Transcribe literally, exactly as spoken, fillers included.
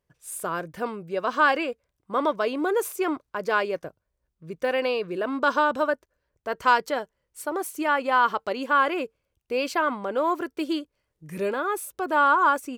सार्धं व्यवहारे मम वैमनस्यम् अजायत, वितरणे विलम्बः अभवत्, तथा च समस्यायाः परिहारे तेषां मनोवृत्तिः घृणास्पदा आसीत्।